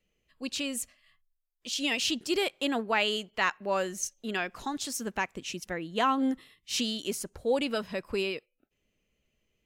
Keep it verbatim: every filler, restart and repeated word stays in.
which is, she, you know, she did it in a way that was, you know, conscious of the fact that she's very young. She is supportive of her queer